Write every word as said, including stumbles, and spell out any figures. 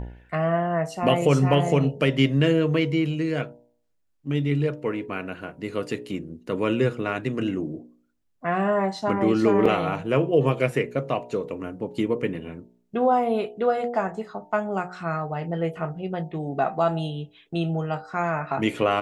อ่าใช่บางคนใช่บางคนไปดินเนอร์ไม่ได้เลือกไม่ได้เลือกปริมาณอาหารที่เขาจะกินแต่ว่าเลือกร้านที่มันหรูอ่าใช่มันดูหรูใช่ หราแล้วโอมากาเสะก็ตอบโจทย์ตรงนั้นผมคิดว่าเป็นอย่างนั้นด้วยด้วยการที่เขาตั้งราคาไว้มันเลยทำให้มันดูแบบว่ามีมีมูลค่าค่ะมีคลา